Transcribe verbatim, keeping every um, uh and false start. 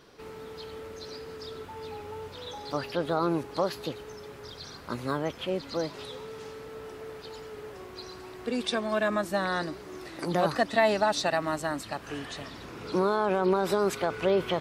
Pošto da on posti, a na večer i pojeti. Pričamo o Ramazanu. Da. Otkad traje vaša ramazanska priča? Moja ramazanska priča